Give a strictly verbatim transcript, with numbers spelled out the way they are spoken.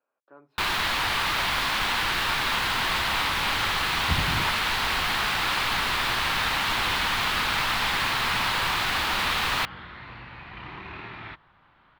Canzone.